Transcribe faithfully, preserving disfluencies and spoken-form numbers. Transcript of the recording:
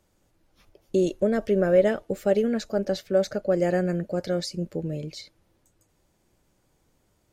I, una primavera, oferí unes quantes flors que quallaren en quatre o cinc pomells.